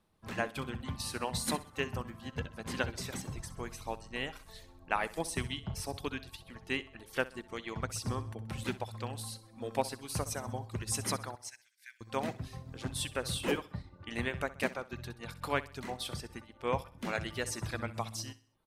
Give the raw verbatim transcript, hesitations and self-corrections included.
L'avion de Link se lance sans vitesse dans le vide. Va-t-il réussir cet exploit extraordinaire? La réponse est oui, sans trop de difficultés, les flammes déployées au maximum pour plus de portance. Bon, pensez-vous sincèrement que le sept cent quarante-sept va faire autant? Je ne suis pas sûr. Il n'est même pas capable de tenir correctement sur cet héliport. Voilà les gars, c'est très mal parti.